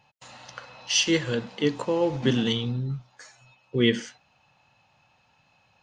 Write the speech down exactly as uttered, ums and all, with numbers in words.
She had equal billing with